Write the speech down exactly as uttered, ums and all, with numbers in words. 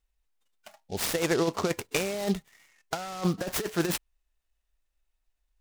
We'll save it real quick, and um, that's it for this.